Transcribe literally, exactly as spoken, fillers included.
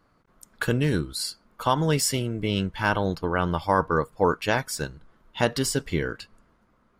Canoes, commonly seen being paddled around the harbor of Port Jackson, had disappeared.